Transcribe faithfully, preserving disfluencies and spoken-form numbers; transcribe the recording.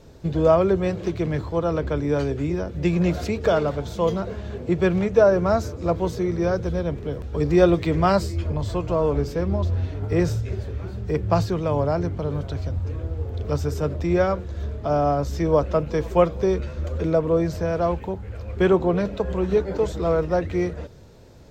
Indudablemente que mejora la calidad de vida, dignifica a la persona y permite además la posibilidad de tener empleo. Hoy día lo que más nosotros adolecemos es espacios laborales para nuestra gente. La cesantía ha sido bastante fuerte en la provincia de Arauco, pero con estos proyectos la verdad que